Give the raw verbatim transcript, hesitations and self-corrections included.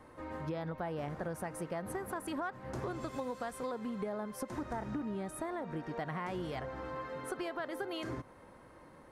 Jangan lupa ya, terus saksikan Sensasi Hot untuk mengupas lebih dalam seputar dunia selebriti tanah air. Setiap hari Senin,